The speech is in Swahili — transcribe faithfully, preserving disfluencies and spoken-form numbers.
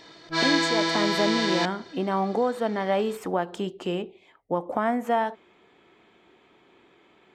Nchi ya Tanzania inaongozwa na rais wa kike wa kwanza